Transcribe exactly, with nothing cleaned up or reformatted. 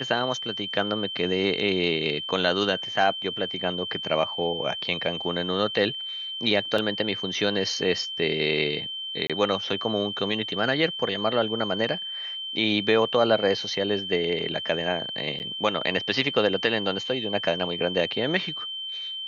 estábamos platicando, me quedé eh, con la duda. Te estaba yo platicando que trabajo aquí en Cancún en un hotel y actualmente mi función es, este, eh, bueno, soy como un community manager, por llamarlo de alguna manera, y veo todas las redes sociales de la cadena, eh, bueno, en específico del hotel en donde estoy, de una cadena muy grande aquí en México.